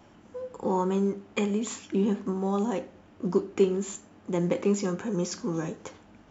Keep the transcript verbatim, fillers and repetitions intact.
oh I mean at least you have more like good things than bad things in your primary school right